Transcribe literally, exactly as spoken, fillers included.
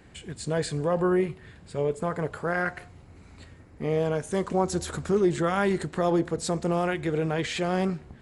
It's nice and rubbery, so it's not going to crack. And I think once it's completely dry, you could probably put something on it, give it a nice shine.